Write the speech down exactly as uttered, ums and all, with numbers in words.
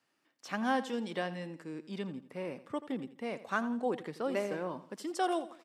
장하준이라는 그 이름 밑에 프로필 밑에 광고 이렇게 써 있어요. 네. 그러니까 진짜로